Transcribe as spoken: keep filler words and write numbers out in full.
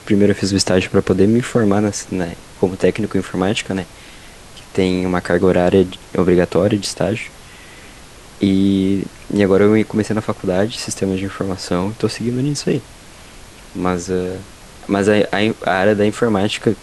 Primeiro eu fiz o estágio para poder me formar na, né, como técnico em informática, né? Que tem uma carga horária de, obrigatória de estágio. E, e agora eu comecei na faculdade, sistemas de informação, e tô seguindo nisso aí. Mas, uh, mas a, a, a área da informática